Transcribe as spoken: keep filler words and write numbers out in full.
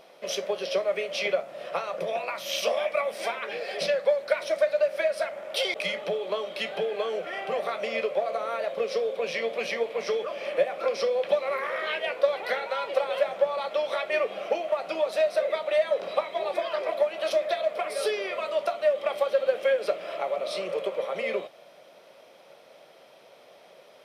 Se posiciona, vem, tira. A bola sobra ao Fá. Chegou o Cássio, fez a defesa. Que bolão, que bolão. Pro Ramiro, bola na área. Pro Jô, pro Gil, pro Gil, pro Jô. É pro Jô, bola na área. Toca na trave, a bola do Ramiro. Uma, duas vezes é o Gabriel. A bola volta pro Corinthians. Otero pra cima do Tadeu pra fazer a defesa. Agora sim, voltou pro Ramiro.